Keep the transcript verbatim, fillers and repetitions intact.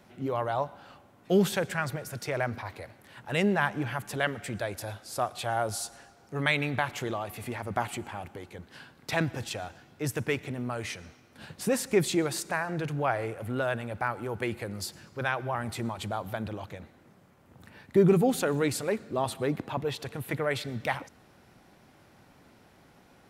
U R L also transmits the T L M packet. And in that, you have telemetry data, such as remaining battery life if you have a battery-powered beacon, temperature, is the beacon in motion. So this gives you a standard way of learning about your beacons without worrying too much about vendor lock-in. Google have also recently, last week, published a configuration gap.